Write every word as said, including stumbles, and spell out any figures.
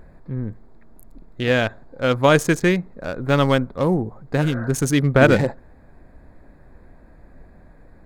Mm. Yeah, uh, Vice City. Uh, then I went, oh, damn, this is even better. Yeah.